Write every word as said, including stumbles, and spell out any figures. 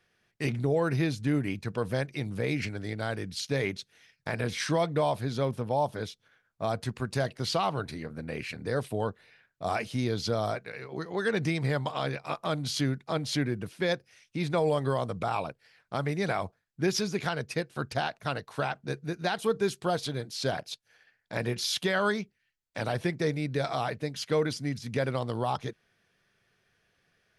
ignored his duty to prevent invasion of the United States and has shrugged off his oath of office uh, to protect the sovereignty of the nation. Therefore, uh, he is, uh, we're, we're going to deem him un unsuit, unsuited to fit. He's no longer on the ballot. I mean, you know, this is the kind of tit for tat kind of crap that, that that's what this precedent sets. And it's scary. And I think they need to, uh, I think SCOTUS needs to get it on the rocket